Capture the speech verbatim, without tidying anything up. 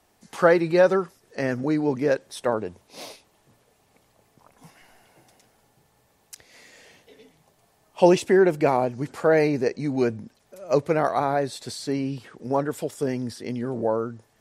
pray together and we will get started. Holy Spirit of God, we pray that you would open our eyes to see wonderful things in your word.